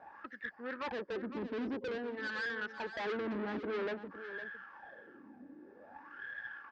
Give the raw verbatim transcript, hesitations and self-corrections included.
Tutto curvo, col petto più teso, con una mano uno scalpello, in un altro